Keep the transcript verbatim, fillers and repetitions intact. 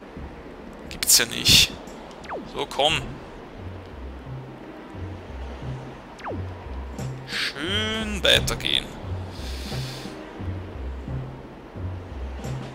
Gibt's ja nicht. So, komm. Schön weitergehen.